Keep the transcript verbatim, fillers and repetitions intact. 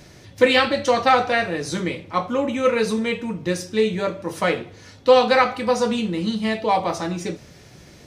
फिर यहाँ पे चौथा आता है resume, upload your resume to display your profile. तो अगर आपके पास अभी नहीं है तो आप आसानी से